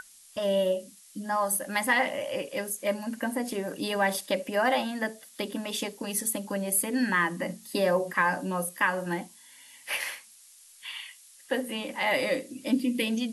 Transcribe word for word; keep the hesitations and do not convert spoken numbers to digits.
É, nossa, mas é, é, é- é muito cansativo. E eu acho que é pior ainda tu ter que mexer com isso sem conhecer nada, que é o ca- nosso caso, né? Tipo assim, é, eu- a gente entende